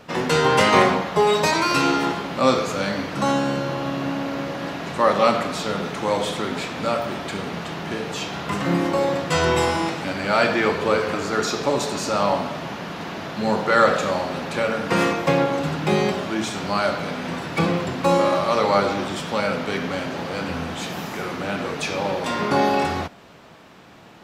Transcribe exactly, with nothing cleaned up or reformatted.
Another thing, as far as I'm concerned, the twelve string should not be tuned to pitch. And the ideal play, because they're supposed to sound more baritone than tenor, at least in my opinion. Uh, otherwise, you're just playing a big mandolin and you should get a mandocello.